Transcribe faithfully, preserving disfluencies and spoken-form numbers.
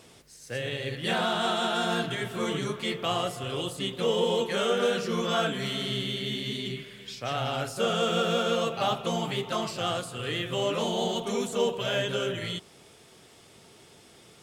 C'est bien du fouilloux qui passe aussitôt que le jour à lui. Chasseurs, partons vite en chasse et volons tous auprès de lui.